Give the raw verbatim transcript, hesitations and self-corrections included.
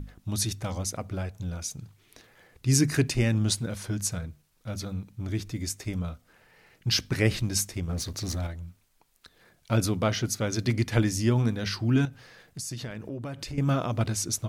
muss sich daraus ableiten lassen. Diese Kriterien müssen erfüllt sein, also ein, ein richtiges Thema, ein sprechendes Thema sozusagen. Also beispielsweise Digitalisierung in der Schule ist sicher ein Oberthema, aber das ist noch